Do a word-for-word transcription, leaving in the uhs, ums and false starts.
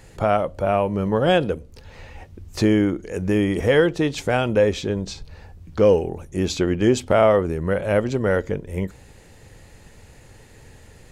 Powell Memorandum. To the Heritage Foundation's goal is to reduce power of the Amer- average American,